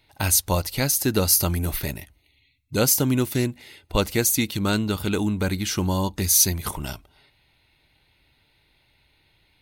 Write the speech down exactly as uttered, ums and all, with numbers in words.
از پادکست داستامینوفنه. داستامینوفن پادکستیه که من داخل اون برای شما قصه میخونم.